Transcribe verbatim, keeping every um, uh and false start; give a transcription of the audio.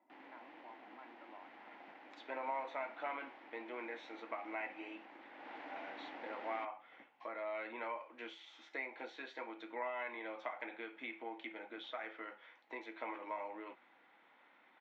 It's been a long time coming. Been doing this since about ninety-eight. Uh, it's been a while. But, uh, you know, just staying consistent with the grind, you know, talking to good people, keeping a good cipher. Things are coming along real